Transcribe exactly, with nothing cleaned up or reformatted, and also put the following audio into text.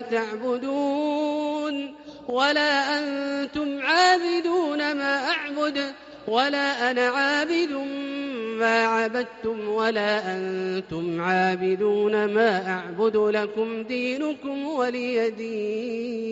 تعبدون ولا أنتم عابدون ما أعبد ولا أنا عابد ما عبدتم ولا أنتم عابدون ما أعبد لكم دينكم ولي دين.